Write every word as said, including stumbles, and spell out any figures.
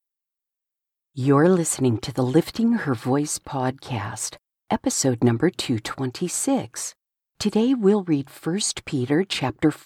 You're listening to the Lifting Her Voice podcast, episode number two twenty-six. Today we'll read First Peter chapter